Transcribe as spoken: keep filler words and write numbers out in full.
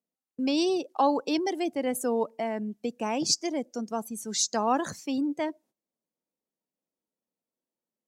mich auch immer wieder so ähm, begeistert und was ich so stark finde,